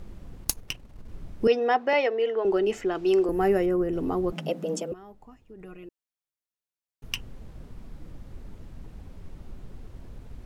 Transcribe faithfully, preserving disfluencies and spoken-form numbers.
Winy mabeyo miluongo ni flamingo maywayo welo mawuok e pinje maoko yudore